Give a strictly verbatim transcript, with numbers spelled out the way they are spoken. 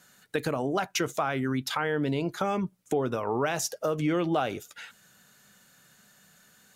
that could electrify your retirement income for the rest of your life.